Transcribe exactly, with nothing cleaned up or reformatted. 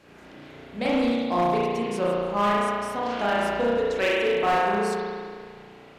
Many are victims of crimes sometimes perpetrated by those